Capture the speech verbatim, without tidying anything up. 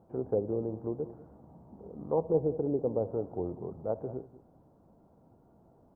everyone included, not necessarily compassionate cold goat. That is